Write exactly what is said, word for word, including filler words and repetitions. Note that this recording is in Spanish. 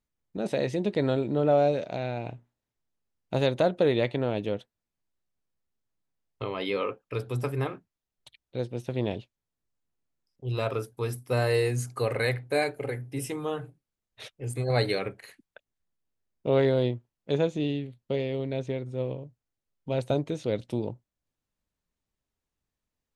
No sé, siento que no, no la va a acertar, pero diría que Nueva York. Nueva York. Respuesta final. Respuesta final. Y la respuesta es correcta, correctísima. Es Nueva York. Uy, uy. Esa sí fue un acierto bastante suertudo.